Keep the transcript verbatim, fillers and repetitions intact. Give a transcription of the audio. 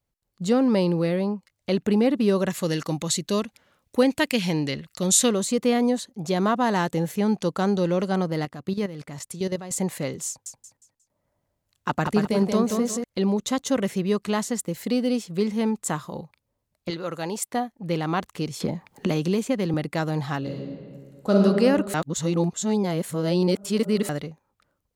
John Mainwaring, el primer biógrafo del compositor, cuenta que Händel, con solo siete años, llamaba la atención tocando el órgano de la capilla del castillo de Weissenfels. A partir de entonces, el muchacho recibió clases de Friedrich Wilhelm Zachow, el organista de la Marktkirche, la iglesia del mercado en Halle. Cuando Georg